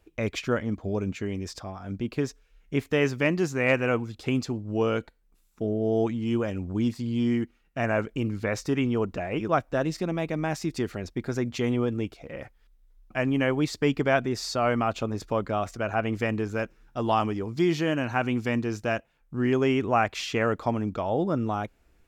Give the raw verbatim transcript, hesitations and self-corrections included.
extra important during this time, because if there's vendors there that are keen to work for you and with you and have invested in your day, like that is going to make a massive difference because they genuinely care. And, you know, we speak about this so much on this podcast about having vendors that align with your vision and having vendors that really like share a common goal and like